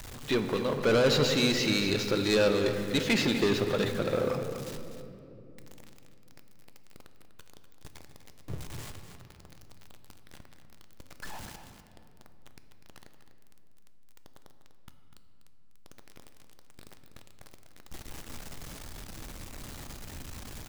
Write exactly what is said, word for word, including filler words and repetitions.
tiempo, ¿no? Pero eso sí, sí, hasta el día de hoy. Difícil que desaparezca, la verdad.